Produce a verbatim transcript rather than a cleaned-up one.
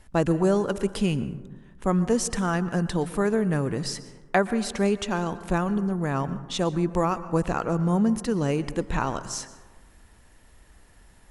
by the will of the king. From this time until further notice, every stray child found in the realm shall be brought without a moment's delay to the palace.